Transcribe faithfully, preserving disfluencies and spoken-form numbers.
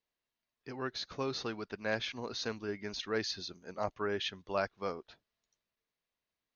It works closely with the National Assembly Against Racism and Operation Black Vote.